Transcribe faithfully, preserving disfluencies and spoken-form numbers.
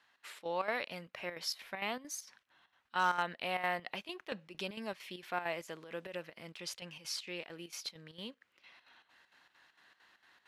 four in Paris, France. Um, and I think the beginning of FIFA is a little bit of an interesting history, at least to me.